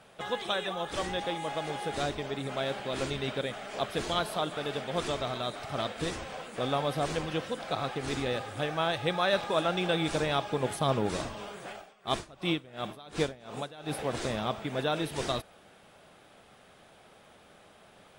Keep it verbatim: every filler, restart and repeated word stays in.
खुद कायद मोहतरम ने कई मरतबा मुझसे कहा कि मेरी हिमायत को अलनी नहीं करें। अब से पाँच साल पहले जब बहुत ज़्यादा हालात ख़राब थे तो अल्लामा साहब ने मुझे खुद कहा कि मेरी हिमायत को अलनी नहीं करें, आपको नुकसान होगा। आप खतीब हैं, आप ज़ाकिर हैं, आप मजालिस पढ़ते हैं, आपकी मजालिस मुतासिर